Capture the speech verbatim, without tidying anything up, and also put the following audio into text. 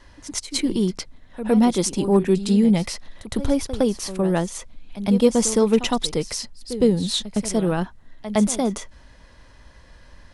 To eat, Her Majesty ordered the eunuchs to place plates for us, and give us silver chopsticks, spoons, et cetera, and said,